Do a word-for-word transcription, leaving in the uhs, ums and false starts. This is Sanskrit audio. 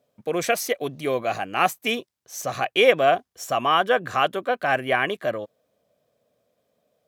पुरुषस्य उद्योगः नास्ति, सः एव समाजघातुककार्याणि करोति।